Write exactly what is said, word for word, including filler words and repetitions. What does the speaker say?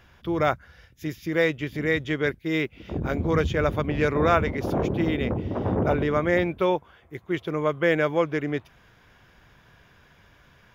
Si, si regge, si regge perché ancora c'è la famiglia rurale che sostiene l'allevamento e questo non va bene, a volte rimettiamo